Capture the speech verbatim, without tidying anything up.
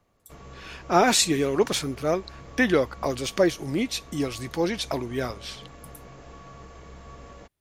A Àsia i a l'Europa central té lloc als espais humits i als dipòsits al·luvials.